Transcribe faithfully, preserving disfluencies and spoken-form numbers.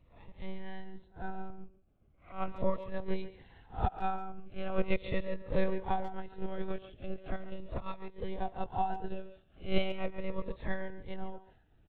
and um, unfortunately, um, you know, addiction is clearly part of my story, which has turned into obviously a, a positive thing. I've been able to turn, you know,